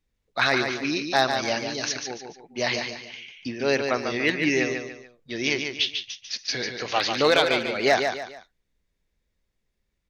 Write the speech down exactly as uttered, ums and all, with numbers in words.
Ajá, yo fui a Miami hace poco, viaje, y brother, cuando yo vi el video, yo dije, esto fácil lo grabé yo allá.